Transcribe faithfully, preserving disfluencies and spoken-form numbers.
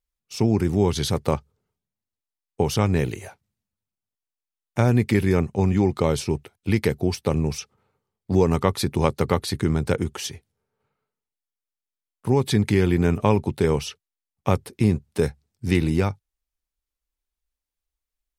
Suuri vuosisata, osa neljä. Äänikirjan on julkaissut Like-kustannus vuonna kaksituhattakaksikymmentäyksi. Ruotsinkielinen alkuteos Att inte vilja.